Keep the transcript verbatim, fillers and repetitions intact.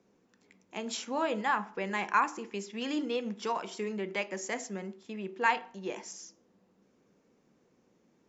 and sure enough when I asked if he's really named George during the deck assessment he replied yes